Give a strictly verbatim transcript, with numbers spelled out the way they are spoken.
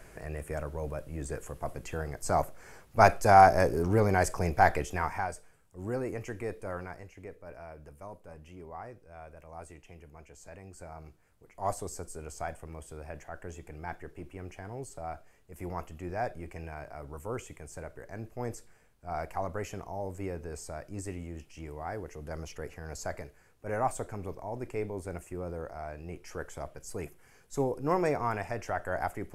and if you had a robot, use it for puppeteering itself. But uh, a really nice clean package. Now it has a really intricate, or not intricate, but uh, developed uh, G U I uh, that allows you to change a bunch of settings, um, which also sets it aside from most of the head trackers. You can map your P P M channels. Uh, if you want to do that, you can uh, uh, reverse, you can set up your endpoints, uh, calibration, all via this uh, easy to use G U I, which we'll demonstrate here in a second. But it also comes with all the cables and a few other uh, neat tricks up its sleeve. So normally on a head tracker, after you put